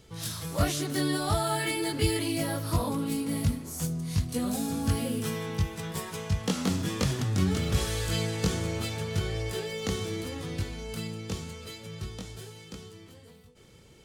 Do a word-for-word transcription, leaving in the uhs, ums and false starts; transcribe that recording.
Worship the Lord in the beauty of holiness. Don't wait.